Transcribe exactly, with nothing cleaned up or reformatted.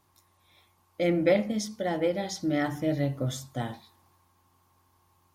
En verdes praderas me hace recostar.